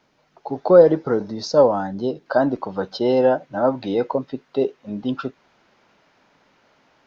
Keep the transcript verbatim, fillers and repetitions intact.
kuko yari producer wanjye kandi kuva kera nababwiye ko mfite indi nshuti